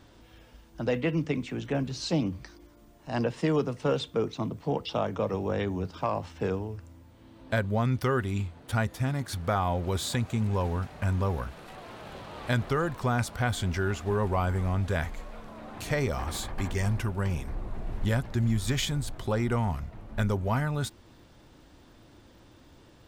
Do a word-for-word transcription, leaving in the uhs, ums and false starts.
and they didn't think she was going to sink. And a few of the first boats on the port side got away with half filled. At one thirty, Titanic's bow was sinking lower and lower, and third-class passengers were arriving on deck. Chaos began to reign, yet the musicians played on, and the wireless